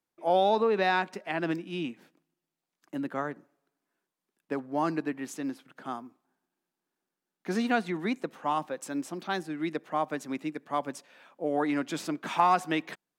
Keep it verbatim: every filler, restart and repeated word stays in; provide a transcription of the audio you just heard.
all the way back to Adam and Eve in the garden. That one of their descendants would come. Because, you know, as you read the prophets, and sometimes we read the prophets and we think the prophets are, you know, just some cosmic